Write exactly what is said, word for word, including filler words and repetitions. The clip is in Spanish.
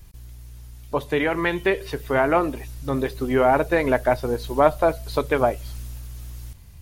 Posteriormente se fue a Londres, donde estudió arte en la casa de subastas Sotheby's.